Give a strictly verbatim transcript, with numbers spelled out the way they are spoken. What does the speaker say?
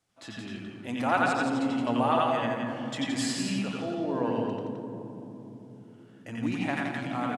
to do. And God is going to allow him to deceive the whole world. And we have to be honest.